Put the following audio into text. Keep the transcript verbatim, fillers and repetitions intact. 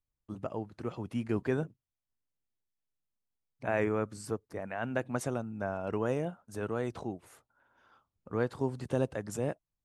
بقى وبتروح وتيجي وكده. ايوه بالظبط، يعني عندك مثلا رواية زي رواية خوف. رواية خوف دي تلات اجزاء.